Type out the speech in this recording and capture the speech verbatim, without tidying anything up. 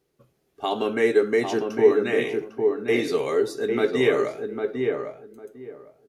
Palma made a major tournée in Azores and Madeira.